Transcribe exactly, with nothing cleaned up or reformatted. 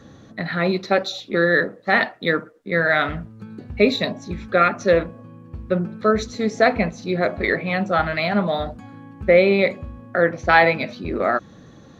and how you touch your pet, your your um, patients. You've got to, the first two seconds you have put your hands on an animal, they are deciding if you are